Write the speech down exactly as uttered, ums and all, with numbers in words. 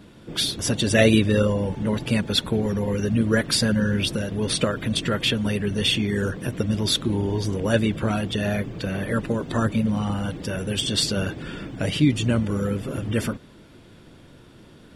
such as Aggieville, North Campus Corridor, the new rec centers that will start construction later this year at the middle schools, the Levee project, uh, airport parking lot. Uh, there's just a, a huge number of, of different